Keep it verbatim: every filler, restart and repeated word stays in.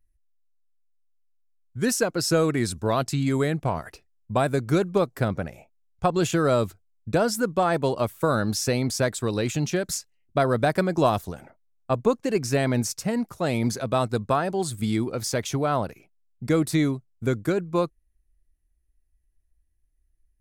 This episode is brought to you in part by The Good Book Company, publisher of Does the Bible Affirm Same-Sex Relationships? By Rebecca McLaughlin, a book that examines ten claims about the Bible's view of sexuality. Go to the good book